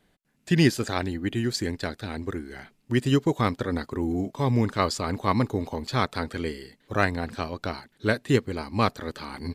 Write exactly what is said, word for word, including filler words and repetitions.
ที่นี่สถานีวิทยุเสียงจากทหารเรือวิทยุเพื่อความตระหนักรู้ข้อมูลข่าวสารความมั่นคงของชาติทางทะเลรายงานข่าวอากาศและเทียบเวลามาตรฐาน